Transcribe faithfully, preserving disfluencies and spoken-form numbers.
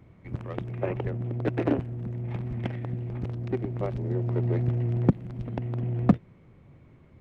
Thank you. Keeping button real quickly.